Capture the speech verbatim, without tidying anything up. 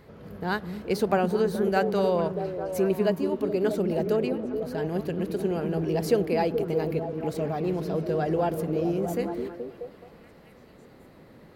¿Ah? Eso para nosotros es un dato significativo porque no es obligatorio, o sea, no esto, no esto es una, una obligación que hay, que tengan que los organismos autoevaluarse en el índice.